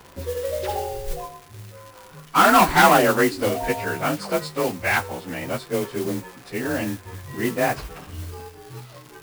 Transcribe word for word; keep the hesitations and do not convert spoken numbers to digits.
I don't know how I erased those pictures. That's, that still baffles me. Let's go to Lintier and read that.